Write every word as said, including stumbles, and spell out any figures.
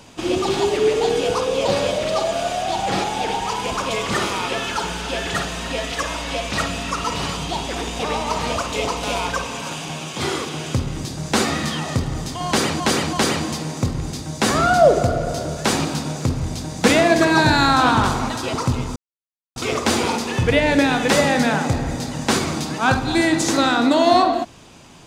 Время, время. Отлично. Ну...